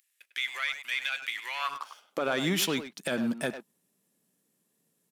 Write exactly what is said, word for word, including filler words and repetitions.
be right, may not be wrong. But I usually am at